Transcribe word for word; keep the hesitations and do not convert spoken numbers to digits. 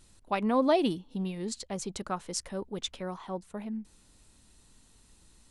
Quite an old lady, he mused as he took off his coat, which Carol held for him.